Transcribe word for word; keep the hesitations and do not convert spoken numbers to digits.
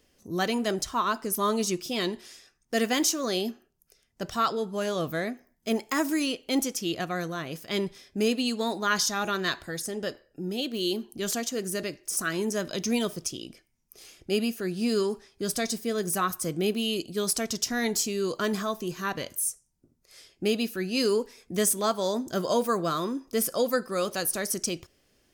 letting them talk as long as you can. But eventually, the pot will boil over in every entity of our life. And maybe you won't lash out on that person, but maybe you'll start to exhibit signs of adrenal fatigue. Maybe for you, you'll start to feel exhausted. Maybe you'll start to turn to unhealthy habits. Maybe for you, this level of overwhelm, this overgrowth that starts to take